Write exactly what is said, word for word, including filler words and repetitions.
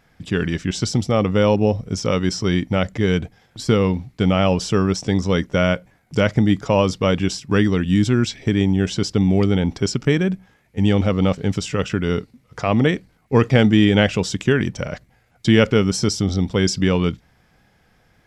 security. If your system's not available, it's obviously not good. So denial of service, things like that, that can be caused by just regular users hitting your system more than anticipated, and you don't have enough infrastructure to accommodate, or it can be an actual security attack. So you have to have the systems in place to be able to